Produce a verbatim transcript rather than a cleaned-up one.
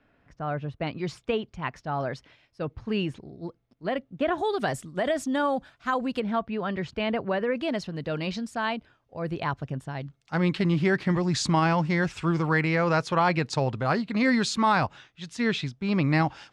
dollars are spent, your state tax dollars. So please let it, get a hold of us. Let us know how we can help you understand it, whether, again, it's from the donation side or the applicant side. I mean, can you hear Kimberly smile here through the radio? That's what I get told about. You can hear your smile. You should see her. She's beaming. Now,